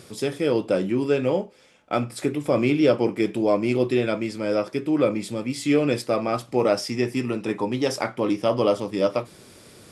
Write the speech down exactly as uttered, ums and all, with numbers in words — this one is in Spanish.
aconseje o te ayude, ¿no? Antes que tu familia, porque tu amigo tiene la misma edad que tú, la misma visión, está más, por así decirlo, entre comillas, actualizado a la sociedad